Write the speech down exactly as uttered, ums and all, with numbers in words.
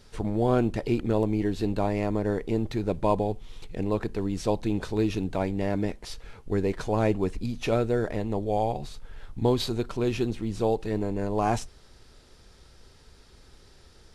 from one to eight millimeters in diameter into the bubble and look at the resulting collision dynamics where they collide with each other and the walls. Most of the collisions result in an elastic